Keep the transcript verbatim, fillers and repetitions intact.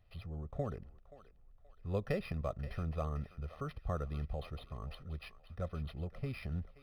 were recorded. The location button turns on the first part of the impulse response, which governs location